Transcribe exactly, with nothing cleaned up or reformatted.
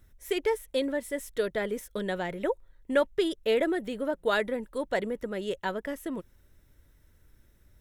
Cetus in versus totalis ఉన్నవారిలో, నొప్పి ఎడమ దిగువ క్వాడ్రంట్కు పరిమితమయ్యే అవకాశం ఉంటుంది.